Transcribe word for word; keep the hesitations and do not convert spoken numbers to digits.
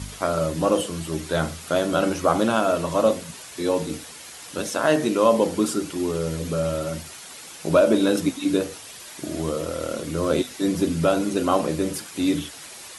ماراثونز وبتاع، فاهم؟ انا مش بعملها لغرض رياضي، بس عادي اللي هو ببسط وب... وبقابل ناس جديدة، واللي هو ايه، بننزل بنزل معاهم ايفنتس كتير.